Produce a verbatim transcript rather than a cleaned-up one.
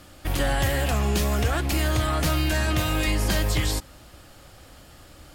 Dead, I wanna kill all the memories that you're